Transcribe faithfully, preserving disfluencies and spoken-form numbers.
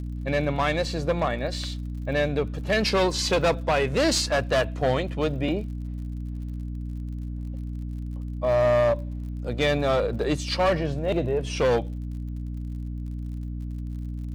and then the minus is the minus, and then the potential set up by this at that point would be, uh, again, uh, its charge is negative, so